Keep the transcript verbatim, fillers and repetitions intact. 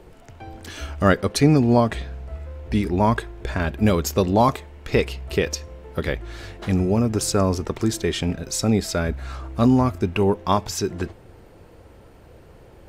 All right, obtain the lock, the lock pad. No, it's the lock pick kit. Okay, in one of the cells at the police station at Sunnyside, unlock the door opposite the